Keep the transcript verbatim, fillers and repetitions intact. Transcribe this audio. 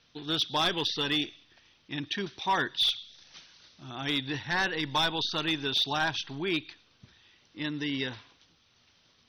this Bible study in two parts. Uh, I had a Bible study this last week in the uh,